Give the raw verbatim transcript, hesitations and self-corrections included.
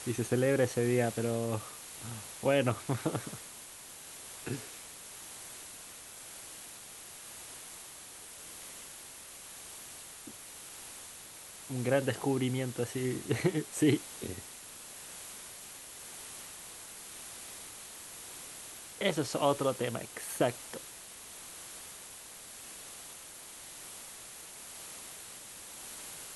y se celebra ese día, pero bueno. Un gran descubrimiento así. Sí. Eso es otro tema, exacto.